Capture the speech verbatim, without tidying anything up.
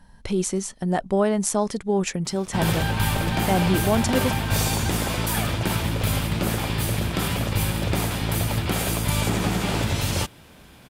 pieces and let boil in salted water until tender. Then heat one table